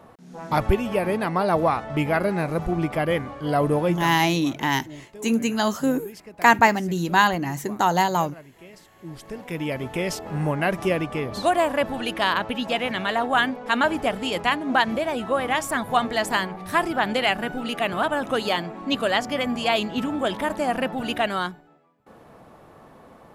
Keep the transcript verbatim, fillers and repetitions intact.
Apirilaren hamalaua, bigarren errepublikaren laurogeitaไม่อ่ะจริงๆเราคือการไปมันดีมากเลยนะซึ่งตอนแรกเราustelkeriarik ez, monarkiarik ez. Gora Errepublika apirilaren hamalauan, hamabi erdietan bandera igoera San Juan plazan. Jarri bandera errepublikanoa balkoian. Nicolás Gerendiain Irungo Elkarte Errepublikanoa.